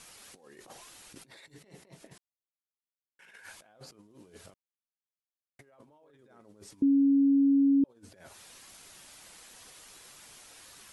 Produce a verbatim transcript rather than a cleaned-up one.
for you. Absolutely. I'm always down to win some. Always down.